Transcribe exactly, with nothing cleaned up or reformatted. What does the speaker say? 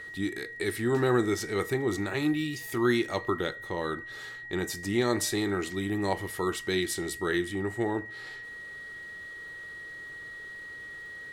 Do you, if you remember this, I think it was ninety-three Upper Deck card, and it's Deion Sanders leading off of first base in his Braves uniform.